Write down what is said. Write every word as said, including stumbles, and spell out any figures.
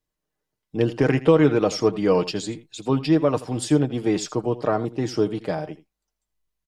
Nel territorio della sua diocesi svolgeva la funzione di vescovo tramite i suoi vicari.